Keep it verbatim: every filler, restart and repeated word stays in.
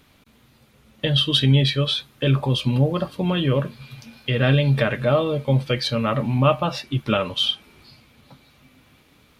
En sus inicios, el Cosmógrafo Mayor era el encargado de confeccionar mapas y planos.